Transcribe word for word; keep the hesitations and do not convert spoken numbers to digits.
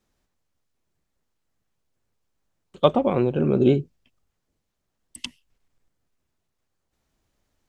اه طبعا ريال مدريد.